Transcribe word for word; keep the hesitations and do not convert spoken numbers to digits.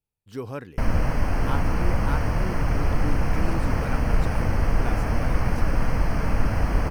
जोहरले आफूले आत्मै भूतको ट्रिलोजी बनाउन चाहेको खुलासा गरेका छन्।